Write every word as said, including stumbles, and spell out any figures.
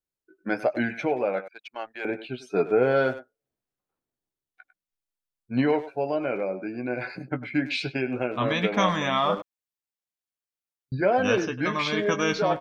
Mesela ülke olarak seçmem gerekirse de New York falan herhâlde. Yine büyük şehirlerden Amerika devam mı ya? edeceğim. Yani Gerçekten büyük Amerika'da şehirleri de yaşamak